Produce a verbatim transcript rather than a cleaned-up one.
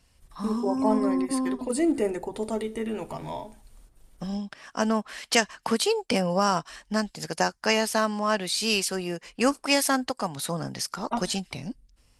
よくわかんないんですけど、個人店で事足りてるのかな？うん、あの、じゃあ、個人店は、なんていうんですか、雑貨屋さんもあるし、そういう洋服屋さんとかもそうなんですか？個あ、人店。